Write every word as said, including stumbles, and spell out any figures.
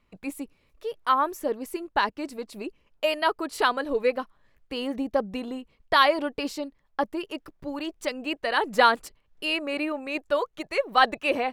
ਸੀ ਕੀ ਆਮ servicing package ਵਿੱਚ ਵੀ ਇੰਨਾ ਕੁੱਝ ਸ਼ਾਮਲ ਹੋਵੇਗਾ। ਤੇਲ ਦੀ ਤਬਦੀਲੀ, ਟਾਇਰ ਰੋਟੇਸ਼ਨ, ਅਤੇ ਇੱਕ ਪੂਰੀ ਚੰਗੀ ਤਰ੍ਹਾਂ ਜਾਂਚ, ਇਹ ਮੇਰੀ ਉਮੀਦ ਤੋਂ ਕੀਤੇ ਵੱਧ ਕੇ ਹੈ!